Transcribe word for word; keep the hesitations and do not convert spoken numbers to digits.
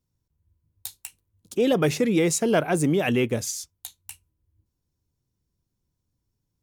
Ƙila Bashir ya yi sallar azumi a Legas.